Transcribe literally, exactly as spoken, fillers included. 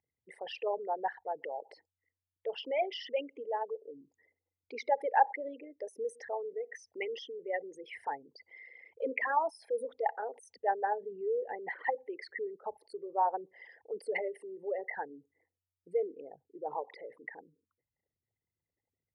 ein verstorbener Nachbar dort. Doch schnell schwenkt die Lage um. Die Stadt wird abgeriegelt, das Misstrauen wächst, Menschen werden sich Feind. Im Chaos versucht der Arzt Bernard Rieu einen halbwegs kühlen Kopf zu bewahren und zu helfen, wo er kann, wenn er überhaupt helfen kann.